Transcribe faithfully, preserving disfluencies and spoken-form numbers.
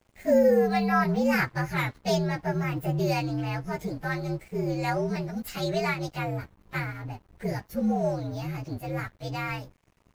คือมันนอนไม่หลับอะค่ะเป็นมาประมาณจะเดือนหนึ่งแล้วพอถึงตอนกลางคืนแล้วมันต้องใช้เวลาในการหลับตาแบบเกือบชั่วโมงอย่างเงี้ยค่ะถึงจะหลับไปได้